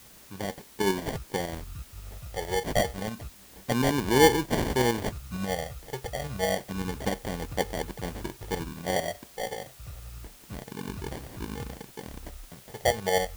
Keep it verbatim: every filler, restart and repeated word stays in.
that is uh, a little segment. And then where is the phrase more? Click on more, and then it drops down a pop-out to come to the more better. Now, let me just zoom in like that. Click on more.